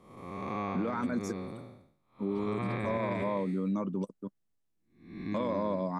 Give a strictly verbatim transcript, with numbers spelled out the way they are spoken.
اللي هو عمل س... و... اه اه ليوناردو برضه. اه اه اه